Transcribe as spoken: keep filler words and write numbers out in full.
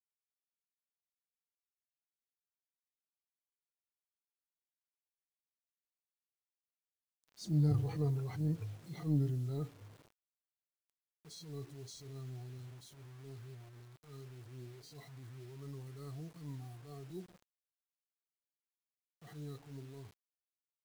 bismillahi rahmaani rahiim alhamdulillah wassalaatu wassalaamu ala rasulillahi wa ala alihi wa sahbihi wa man walaahu amma ba'du ahyakum allah